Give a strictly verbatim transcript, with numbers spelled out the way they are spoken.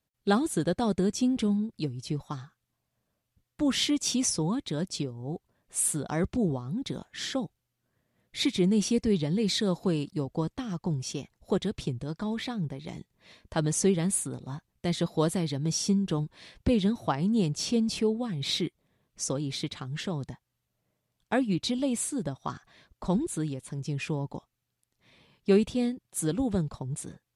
老子的《道德经》中有一句话：不失其所者久，死而不亡者寿，是指那些对人类社会有过大贡献或者品德高尚的人，他们虽然死了，但是活在人们心中，被人怀念千秋万世，所以是长寿的。而与之类似的话，孔子也曾经说过。有一天，子路问孔子：